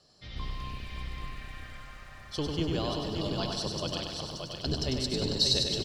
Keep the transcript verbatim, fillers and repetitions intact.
So here we are in the Microsoft project, and the timescale is set to